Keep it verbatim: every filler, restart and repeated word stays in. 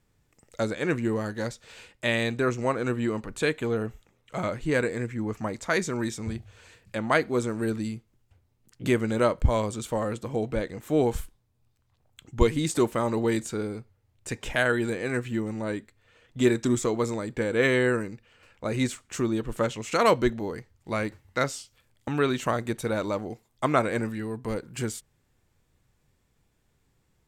as an interviewer, I guess. And there's one interview in particular. Uh, he had an interview with Mike Tyson recently, and Mike wasn't really giving it up, pause, as far as the whole back and forth. But he still found a way to to carry the interview and, like, get it through so it wasn't, like, dead air. And, like, he's truly a professional. Shout out Big Boy. Like, that's, I'm really trying to get to that level. I'm not an interviewer, but just